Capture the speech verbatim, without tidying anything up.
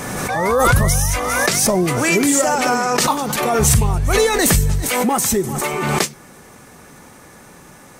Ruckus sound. We are article smart. What do you this? Massive.